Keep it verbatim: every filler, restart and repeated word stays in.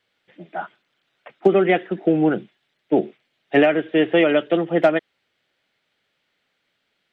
있습니다. 포돌리아크 고문은 또 벨라루스에서 열렸던 회담에